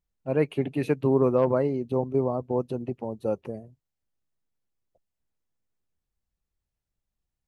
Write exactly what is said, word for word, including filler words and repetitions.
अरे खिड़की से दूर हो जाओ भाई, जोम्बी वहां बहुत जल्दी पहुंच जाते हैं।